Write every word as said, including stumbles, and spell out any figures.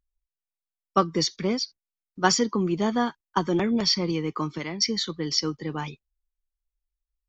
Poc després, va ser convidada a donar una sèrie de conferències sobre el seu treball.